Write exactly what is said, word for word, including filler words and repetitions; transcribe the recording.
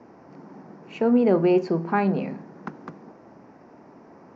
Show me the way to Pioneer.